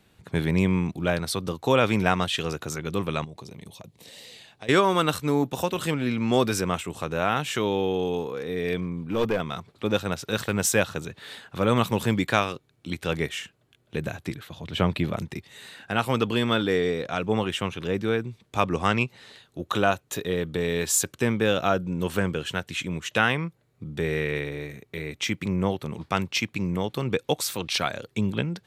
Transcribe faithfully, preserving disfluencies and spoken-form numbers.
מבינים, אולי לנסות דרכו להבין למה השיר הזה כזה גדול ולמה הוא כזה מיוחד. היום אנחנו פחות הולכים ללמוד איזה משהו חדש, או אה, לא יודע מה, לא יודע איך, לנס, איך לנסח את זה, אבל היום אנחנו הולכים בעיקר להתרגש, לדעתי לפחות, לשם כיוונתי. אנחנו מדברים על אה, האלבום הראשון של רדיוהד, פבלו הני, הוא קלט אה, בספטמבר עד נובמבר שנת תשעים ושתיים, בצ'יפינג נורטון, אולפן צ'יפינג נורטון באוקספורדשייר, אינגלנד,